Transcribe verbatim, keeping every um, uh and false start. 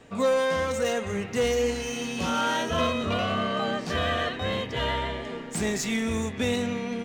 Grows every day. My love grows every day. Since you've been